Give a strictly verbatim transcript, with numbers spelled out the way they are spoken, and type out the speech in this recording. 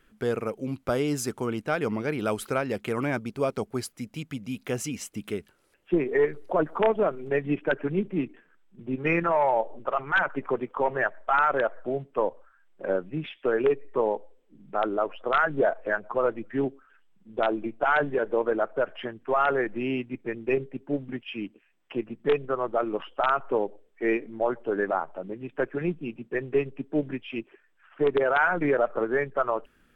per un paese come l'Italia o magari l'Australia che non è abituato a questi tipi di casistiche? Sì, eh, qualcosa negli Stati Uniti di meno drammatico di come appare appunto eh, visto e letto dall'Australia e ancora di più dall'Italia, dove la percentuale di dipendenti pubblici che dipendono dallo Stato è molto elevata. Negli Stati Uniti i dipendenti pubblici federali rappresentano